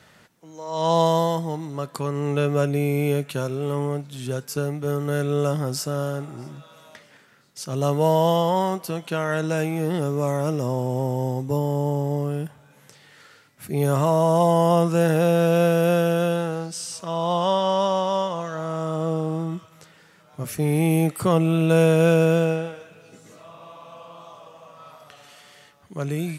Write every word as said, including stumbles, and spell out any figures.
اللهم كن لوليك الحجة بن الحسن صلواتك عليه وعلى آبائه في هذه الساعة وفي كل ولي